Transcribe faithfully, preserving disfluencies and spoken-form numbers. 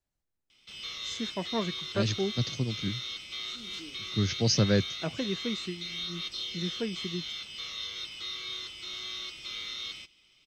Si, franchement, j'écoute pas ah, trop. Pas trop non plus. Donc, je pense que ça va être... Après, des fois, il fait... Des fois, il fait des...